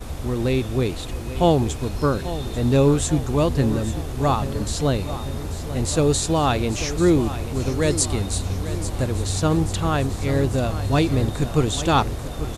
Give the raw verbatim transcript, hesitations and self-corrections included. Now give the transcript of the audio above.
were laid waste, homes were burnt, and those who dwelt in them robbed and slain. And so sly and shrewd were the redskins that it was some time ere the white men could put a stop